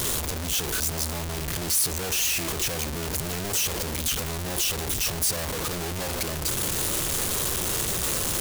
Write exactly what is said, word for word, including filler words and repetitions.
tabliczek z nazwami miejscowości, chociażby najnowsza tabliczka, najnowsza dotycząca okręgu Nordland.